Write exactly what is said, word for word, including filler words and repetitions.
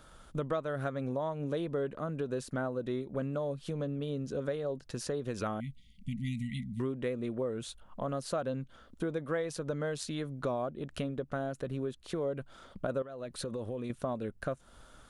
the brother having long labored under this malady, when no human means availed to save his eye, but rather it grew daily worse, on a sudden, through the grace of the mercy of God, it came to pass that he was cured by the relics of the Holy Father Cuthbert.